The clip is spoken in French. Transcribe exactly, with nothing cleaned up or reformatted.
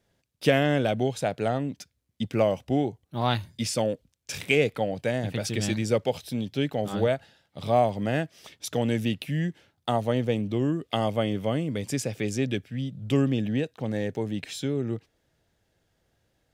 quand la bourse elle plante, ils pleurent pas. Ouais. Ils sont très contents parce que c'est des opportunités qu'on ouais. voit rarement. Ce qu'on a vécu en vingt vingt-deux, en vingt vingt, ben, ça faisait depuis deux mille huit qu'on n'avait pas vécu ça. Là.